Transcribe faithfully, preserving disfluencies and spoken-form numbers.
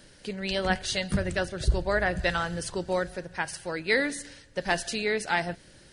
In re-election for the Galesburg School Board. I've been on the school board for the past four years. The past two years, I have